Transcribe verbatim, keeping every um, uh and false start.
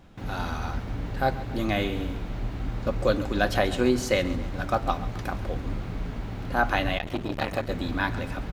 ถ้ายังไงรบกวนคุณรัชชัยช่วยเซ็นแล้วก็ตอบกับผมถ้าภายในอาทิตย์นี้ได้ก็จะดีมากเลยครับ